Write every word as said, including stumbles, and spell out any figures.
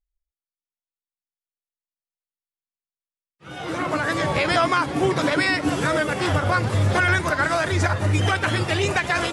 Te veo más puto, te ve, dame Martín Farfán, todo el elenco recargado de risa y toda esta gente linda que ha venido.